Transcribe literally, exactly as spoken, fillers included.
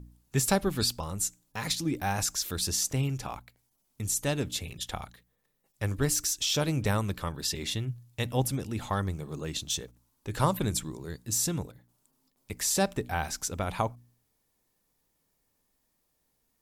This type of response actually asks for sustained talk instead of change talk, and risks shutting down the conversation and ultimately harming the relationship. The confidence ruler is similar, except it asks about how